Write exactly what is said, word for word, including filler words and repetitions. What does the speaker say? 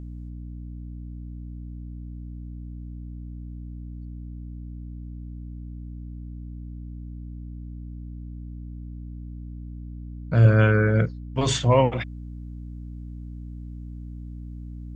أه بص هو